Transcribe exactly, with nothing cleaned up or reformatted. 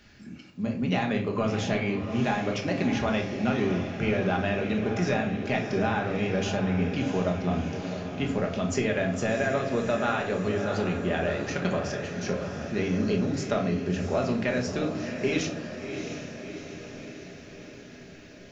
Mindjárt elmegyünk a gazdasági világba, csak nekem is van egy nagyon jó példám erre, hogy amikor tizenkettő-három évesen még egy kiforratlan, kiforratlan célrendszerrel az volt a vágyam, hogy az olimpiára eljussak, valószínűleg soha. Én, én úsztam, és akkor azon keresztül, és